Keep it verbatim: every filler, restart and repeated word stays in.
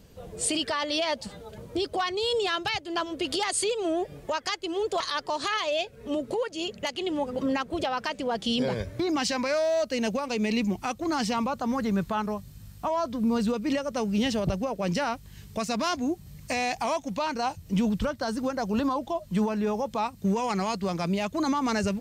serikali yetu. Ni kwa nini ambaye tunampigia simu wakati mtu ako hai mkuji, lakini mnakuja wakati wakiimba? Yeah. Hii mashamba yote inakuanga imelimwa. Hakuna shamba hata moja imepandwa. Hao watu mwezi wa pili hata ukinyesha watakuwa kwa njaa kwa sababu eh hawakupanda juu trakta hazikuenda kulima huko juu waliogopa kuuawa na watu angamia. Hakuna mama anaweza